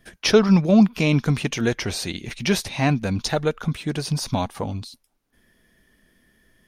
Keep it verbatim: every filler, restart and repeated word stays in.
Children won't gain computer literacy if you just hand them tablet computers and smartphones.